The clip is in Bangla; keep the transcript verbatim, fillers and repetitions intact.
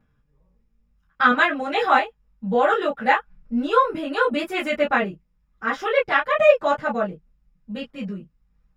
আমার মনে হয় বড়লোকরা নিয়ম ভেঙেও বেঁচে যেতে পারে। আসলে টাকাটাই কথা বলে। ব্যক্তি দুই